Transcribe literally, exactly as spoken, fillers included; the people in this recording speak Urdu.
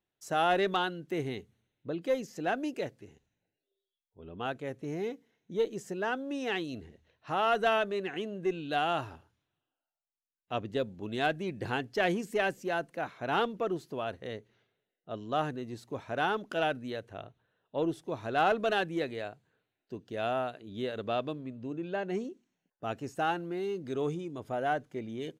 سارے مانتے ہیں بلکہ اسلامی کہتے ہیں۔ علماء کہتے ہیں یہ اسلامی آئین ہے، ھذا من عند اللہ۔ اب جب بنیادی ڈھانچہ ہی سیاسیات کا حرام پر استوار ہے، اللہ نے جس کو حرام قرار دیا تھا اور اس کو حلال بنا دیا گیا، تو کیا یہ اربابم من دون اللہ نہیں؟ پاکستان میں گروہی مفادات کے لیے